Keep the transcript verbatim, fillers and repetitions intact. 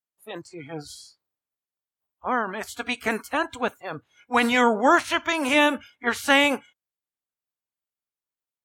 into his arm. It's to be content with him. When you're worshiping him, you're saying,